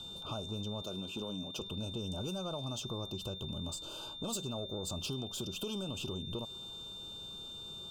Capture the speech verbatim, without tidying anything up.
はい、源氏物語のヒロインをちょっとね例に挙げながらお話を伺っていきたいと思います。山崎直子さん注目する一人目のヒロイン、どな